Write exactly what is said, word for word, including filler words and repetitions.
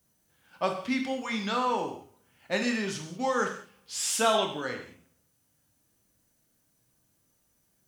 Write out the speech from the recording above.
of people we know, and it is worth celebrating.